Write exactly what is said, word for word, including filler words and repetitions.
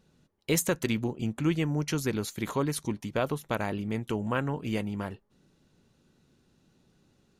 Esta tribu incluye muchos de los frijoles cultivados para alimento humano y animal.